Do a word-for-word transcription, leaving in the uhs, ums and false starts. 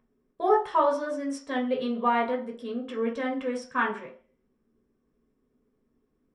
Both houses instantly invited the king to return to his country.